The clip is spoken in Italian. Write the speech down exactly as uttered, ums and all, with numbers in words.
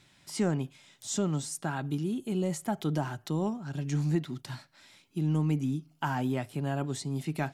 sono stabili e le è stato dato, a ragion veduta, il nome di Aya, che in arabo significa